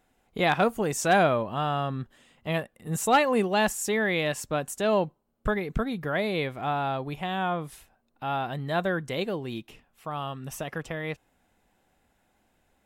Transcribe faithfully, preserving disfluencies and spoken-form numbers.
Yeah, hopefully so. Um, and, and slightly less serious, but still pretty pretty grave. Uh, we have uh, another data leak from the Secretary of